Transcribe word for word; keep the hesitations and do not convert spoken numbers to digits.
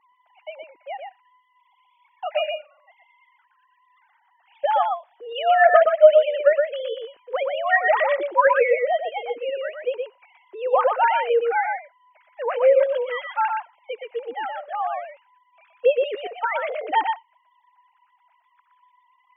Okay. So, you were going to go to university when you were around four years at the end of university. You walked by a new car. And when you're looking at it cost sixteen thousand dollars. If you can find that